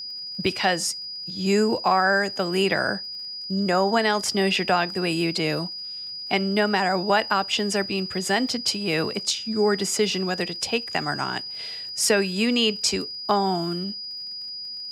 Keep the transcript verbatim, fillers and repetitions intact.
because you are the leader. No one else knows your dog the way you do. And no matter what options are being presented to you, it's your decision whether to take them or not. So you need to own